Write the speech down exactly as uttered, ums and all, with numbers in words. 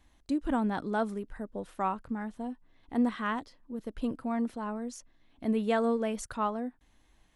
Do put on that lovely purple frock, Martha, and the hat with the pink cornflowers, and the yellow lace collar.